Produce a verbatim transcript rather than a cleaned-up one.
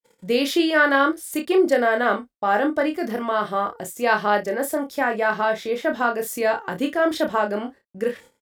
देशीयानां सिक्किम् जनानां पारम्परिकधर्माः अस्याः जनसङ्ख्यायाः शेषभागस्य अधिकांशभागं गृह्णाति।